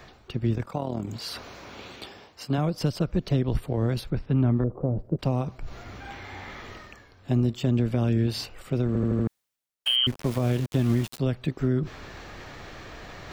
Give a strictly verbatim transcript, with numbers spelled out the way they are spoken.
to be the columns. So now it sets up a table for us with the number across the top and the gender values for the we provide. Again, we select a group